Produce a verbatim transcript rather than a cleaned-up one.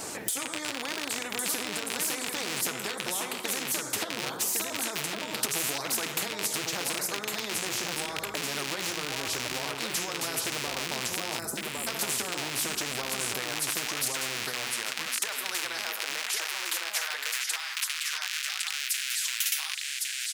Sophia Women's University does the same thing, except their block is in September. Some have multiple blocks, like Taste, which has an early admission block and then a regular admission block, each one lasting about a month long. Have to start researching well in advance. Researching well in advance. Yeah. Definitely gonna have to make sure.